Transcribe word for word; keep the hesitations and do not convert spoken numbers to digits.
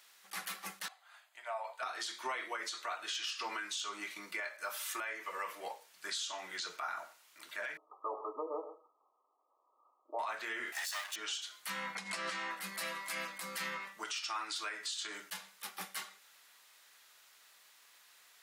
You know, that is a great way to practice your strumming so you can get the flavour of what this song is about, okay? What I do is I just, which translates to